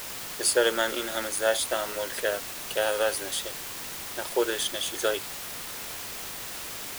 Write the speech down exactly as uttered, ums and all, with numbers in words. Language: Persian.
پسر من این همه زجر تحمل کرد که عوض نشه، نه خودش نه چیزایی.